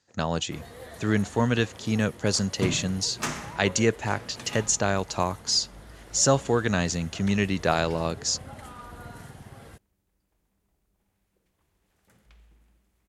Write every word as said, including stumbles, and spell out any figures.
technology. Through informative keynote presentations, idea-packed TED-style talks, self-organizing community dialogues,